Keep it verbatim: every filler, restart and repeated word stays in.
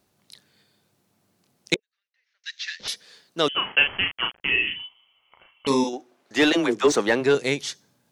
The church. Now, to dealing with those of younger age,